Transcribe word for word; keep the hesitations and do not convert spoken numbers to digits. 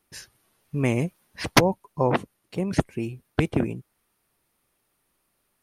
May spoke of chemistry between